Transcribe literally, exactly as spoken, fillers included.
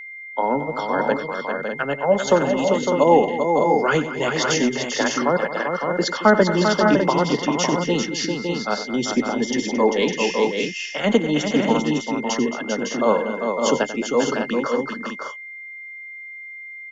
on the carbon, carbon, and I also need to O, O, right next to that carbon. This carbon needs to be bonded to two things. Uh, it needs to be bonded to the OH, and it needs to be bonded to another O, so that the O can be co